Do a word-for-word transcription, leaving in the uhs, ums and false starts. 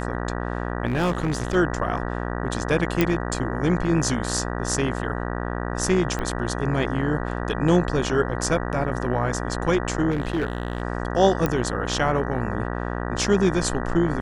conflict. And now comes the third trial, which is dedicated to Olympian Zeus, the savior. A sage whispers in my ear that no pleasure except that of the wise is quite true and pure. All others are a shadow only, and surely this will prove the